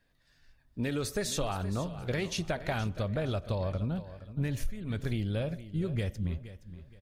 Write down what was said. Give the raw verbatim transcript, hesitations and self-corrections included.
Nello stesso anno recita accanto a Bella Thorne nel film thriller You Get Me.